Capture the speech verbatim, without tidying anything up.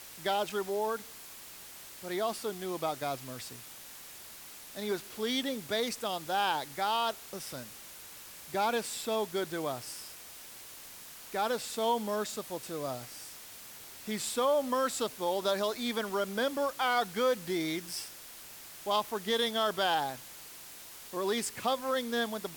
God's reward, but he also knew about God's mercy. And he was pleading based on that. God, listen, God is so good to us. God is so merciful to us. He's so merciful that he'll even remember our good deeds while forgetting our bad, or at least covering them with the